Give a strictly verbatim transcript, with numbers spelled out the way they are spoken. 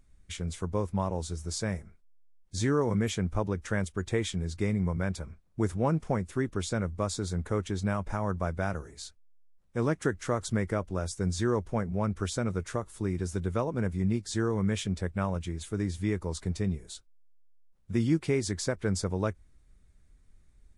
for both models is the same. Zero-emission public transportation is gaining momentum, with one point three percent of buses and coaches now powered by batteries. Electric trucks make up less than zero point one percent of the truck fleet as the development of unique zero-emission technologies for these vehicles continues. The U K's acceptance of electric